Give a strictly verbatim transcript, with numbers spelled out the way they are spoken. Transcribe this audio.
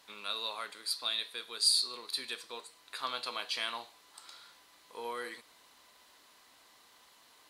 and a little hard to explain. If it was a little too difficult, comment on my channel, or you